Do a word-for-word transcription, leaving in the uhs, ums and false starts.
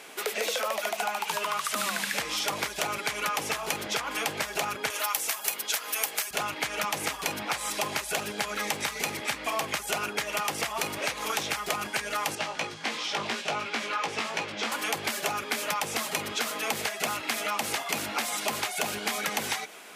ای شوق در برقصا ای شوق در برقصا جان پدر برقصا جان پدر برقصا اسباب زر بریدی پاپ زر برقصا ای خوش کمر برقصا ای شوق در برقصا جان پدر برقصا جان پدر برقصا اسباب زر بریدی